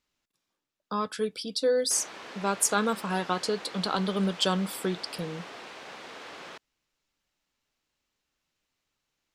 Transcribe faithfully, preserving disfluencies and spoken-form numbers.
Audrey Peters war zweimal verheiratet, unter anderem mit John Friedkin.